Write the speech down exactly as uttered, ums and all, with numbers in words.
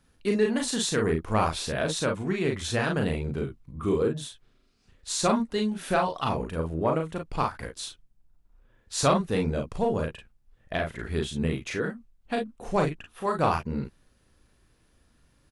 In the necessary process of re-examining the goods, something fell out of one of the pockets, something the poet, after his nature, had quite forgotten.